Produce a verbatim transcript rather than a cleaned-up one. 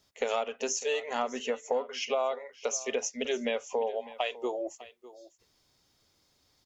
Gerade deswegen habe ich ja vorgeschlagen, dass wir das Mittelmeerforum einberufen.